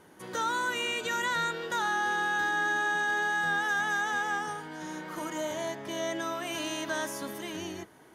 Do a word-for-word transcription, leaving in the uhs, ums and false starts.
Estoy llorando, juré que no iba a sufrir.